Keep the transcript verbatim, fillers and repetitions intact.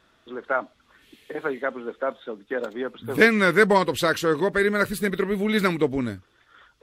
λεφτά. Έφαγε κάποιους λεφτά από τη Σαουδική Αραβία, πιστεύω. Δεν, δεν μπορώ να το ψάξω. Εγώ περίμενα χθες στην Επιτροπή Βουλής να μου το πούνε.